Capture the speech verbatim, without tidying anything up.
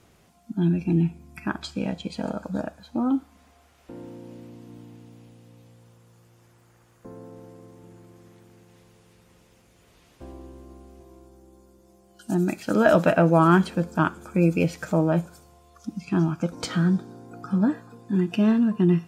And we're going to catch the edges a little bit as well. And mix a little bit of white with that previous colour. It's kind of like a tan colour. And again, we're going to